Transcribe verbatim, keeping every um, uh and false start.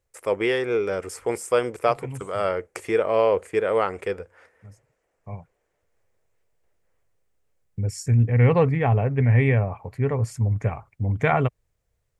طبيعي الريسبونس تايم بتاعته ممكن نص ساعة بتبقى كتير، اه كتير قوي عن كده. مثلا. اه. بس ال- الرياضة دي على قد ما هي خطيرة بس ممتعة، ممتعة